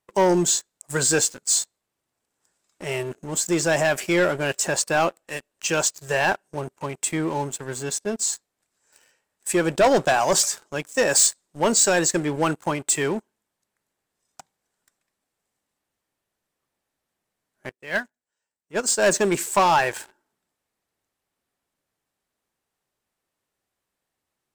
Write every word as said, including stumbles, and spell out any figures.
ohms of resistance. And most of these I have here are going to test out at just that, one point two ohms of resistance. If you have a double ballast like this, one side is going to be one point two, right there. The other side is going to be five.